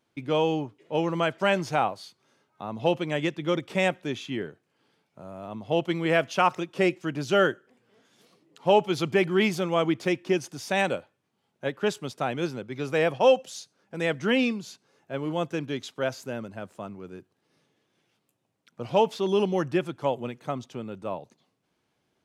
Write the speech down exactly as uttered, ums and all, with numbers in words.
go over to my friend's house. I'm hoping I get to go to camp this year. Uh, I'm hoping we have chocolate cake for dessert. Hope is a big reason why we take kids to Santa at Christmas time, isn't it? Because they have hopes and they have dreams, and we want them to express them and have fun with it. But hope's a little more difficult when it comes to an adult.